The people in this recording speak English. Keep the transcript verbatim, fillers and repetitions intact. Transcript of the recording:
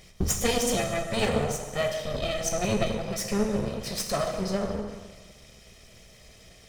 Stacy reveals that he is leaving his company to start his own.